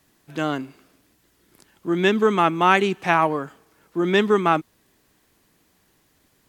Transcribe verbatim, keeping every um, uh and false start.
done. Remember my mighty power. Remember my